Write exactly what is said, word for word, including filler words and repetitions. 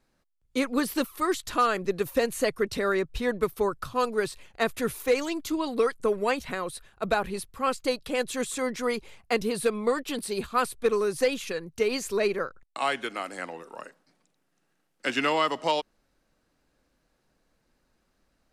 It was the first time the defense secretary appeared before Congress after failing to alert the White House about his prostate cancer surgery and his emergency hospitalization days later. I did not handle it right. As you know, I have apologized.